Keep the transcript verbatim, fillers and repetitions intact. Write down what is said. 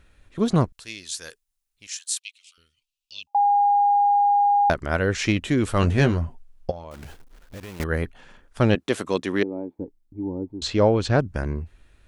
He was not pleased that he should speak of her. For that matter, she too found him odd. At any rate, found it difficult to realize that he was as he always had been.